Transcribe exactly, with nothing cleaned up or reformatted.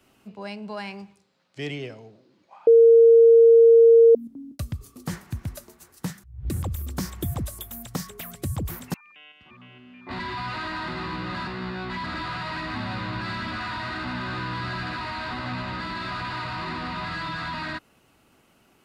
Boing, boing. Video.